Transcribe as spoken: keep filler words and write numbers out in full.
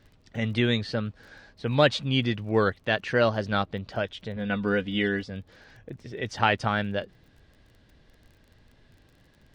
and doing some some much needed work. That trail has not been touched in a number of years, and it's, it's high time that